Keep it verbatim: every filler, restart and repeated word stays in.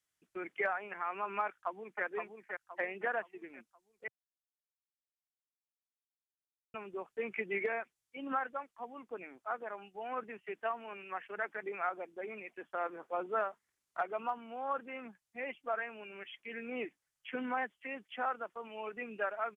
ترکیه این همه مرد قبول کردیم اینجا رسیدیم. دختیم که دیگه این مردم قبول کنیم. اگر مردیم ستامون مشوره کردیم اگر در این اعتصاب غذا اگر ما مردیم هیچ برایمون مشکل نیست، چون ما سه چهار دفعه مردیم در